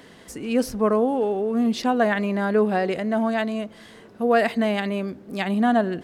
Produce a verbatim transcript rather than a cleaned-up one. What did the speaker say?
يصبروا وإن شاء الله يعني ينالوها، لأنه يعني هو إحنا يعني يعني هنا